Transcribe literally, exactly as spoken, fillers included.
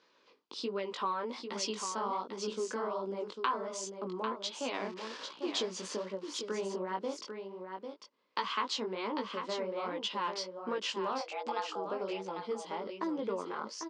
he went on, he as he saw the little girl named Alice, a March hare, which is a sort of spring rabbit, a hatcher man with a very large hat, much larger than Uncle Billy's on his head, and a dormouse.